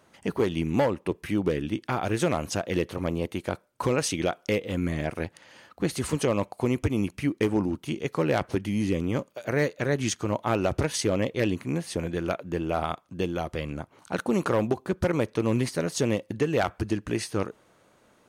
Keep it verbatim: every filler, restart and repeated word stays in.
e quelli molto più belli a risonanza elettromagnetica con la sigla E M R. Questi funzionano con i pennini più evoluti e con le app di disegno re- reagiscono alla pressione e all'inclinazione della, della, della penna. Alcuni Chromebook permettono l'installazione delle app del Play Store